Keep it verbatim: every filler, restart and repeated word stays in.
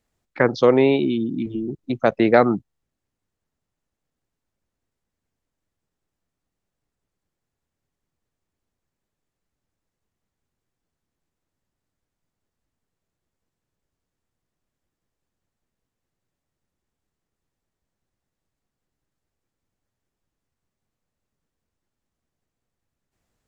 cansón y, y, y fatigante.